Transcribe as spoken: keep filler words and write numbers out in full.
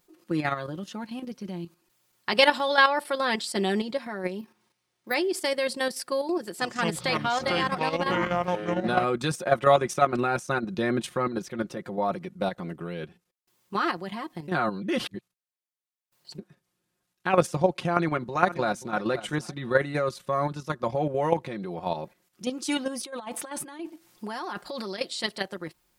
We are a little short-handed today. I get a whole hour for lunch, so no need to hurry. Ray, you say there's no school? Is it some kind of state holiday I don't know about? I don't know. No, just after all the excitement last night and the damage from it, it's going to take a while to get back on the grid. Why? What happened? Yeah, Alice, the whole county went black last night. Electricity, radios, phones. It's like the whole world came to a halt. Didn't you lose your lights last night? Well, I pulled a late shift at the ref...